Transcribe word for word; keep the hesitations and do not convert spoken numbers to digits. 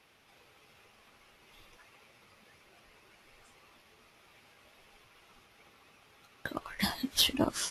God, it's enough.